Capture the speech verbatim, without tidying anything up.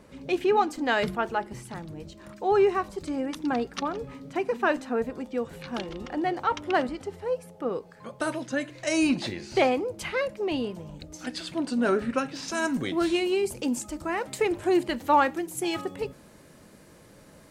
If you want to know if I'd like a sandwich, all you have to do is make one, take a photo of it with your phone, and then upload it to Facebook. But that'll take ages. Then tag me in it. I just want to know if you'd like a sandwich. Will you use Instagram to improve the vibrancy of the picture?